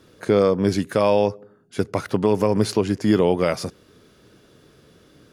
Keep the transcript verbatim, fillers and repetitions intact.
mi říkal, že pak to byl velmi složitý rok a já jsem